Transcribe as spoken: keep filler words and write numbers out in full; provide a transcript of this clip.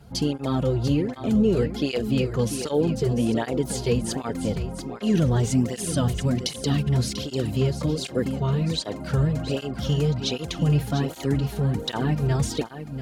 model year and newer Kia vehicles sold in the United States market. Utilizing this software to diagnose Kia vehicles requires a current paid Kia J twenty-five thirty-four diagnostic